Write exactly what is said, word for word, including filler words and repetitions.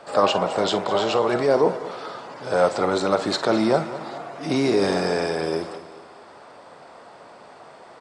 Estaba someterse a un proceso abreviado eh, a través de la Fiscalía y eh,